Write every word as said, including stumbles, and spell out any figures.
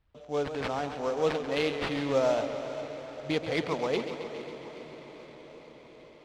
was designed for. It wasn't made to uh, be a paperweight.